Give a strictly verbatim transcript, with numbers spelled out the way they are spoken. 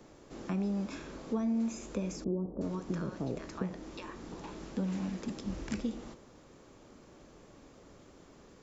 I mean once there's water, water in the toilet, the toilet. Yeah. Don't know what I'm thinking. Okay.